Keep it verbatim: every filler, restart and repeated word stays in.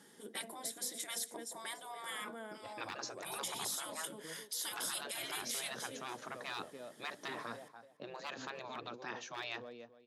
É como se você estivesse comendo uma, um peixe risoto, só que é ligeiro.